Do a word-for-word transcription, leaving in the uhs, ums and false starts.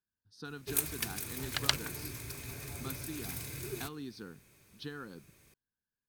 son of Jozadak, and his brothers, Maaseiah, Eliezer, Jarib,